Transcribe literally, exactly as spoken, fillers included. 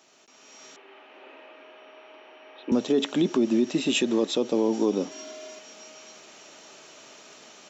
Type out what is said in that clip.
смотреть клипы две тысячи двадцатого года